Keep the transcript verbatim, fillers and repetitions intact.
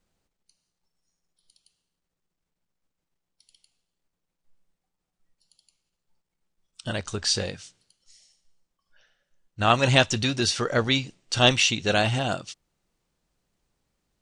And I click Save. Now I'm going to have to do this for every timesheet that I have.